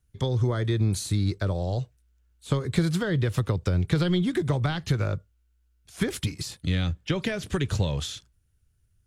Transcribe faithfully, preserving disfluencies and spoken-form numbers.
people who I didn't see at all. So, because it's very difficult then. Because, I mean, you could go back to the fifties. Yeah. Joe Cat's pretty close.